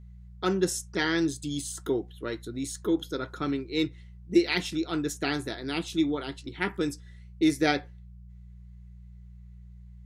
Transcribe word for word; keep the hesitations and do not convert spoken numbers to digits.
understands these scopes, right? So these scopes that are coming in, they actually understands that. And actually what actually happens is that